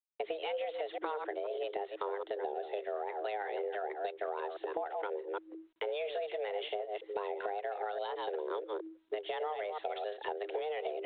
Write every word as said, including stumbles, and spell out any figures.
If he enters his property, he does harm to those who directly or indirectly derive support from him, and usually diminishes by a greater or less amount the general resources of the community.